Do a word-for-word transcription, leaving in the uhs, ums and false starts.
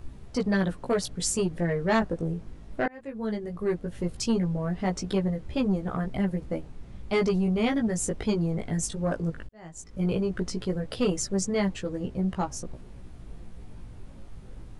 did not of course proceed very rapidly, for everyone in the group of fifteen or more had to give an opinion on everything, and a unanimous opinion as to what looked best in any particular case was naturally impossible.